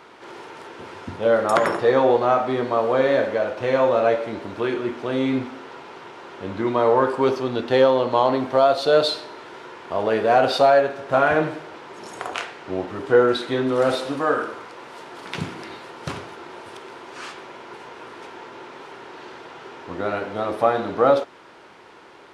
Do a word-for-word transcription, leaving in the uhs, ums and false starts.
There, now the tail will not be in my way. I've got a tail that I can completely clean and do my work with in the tail and mounting process. I'll lay that aside at the time. We'll prepare to skin the rest of the bird. We're gonna, gonna find the breast.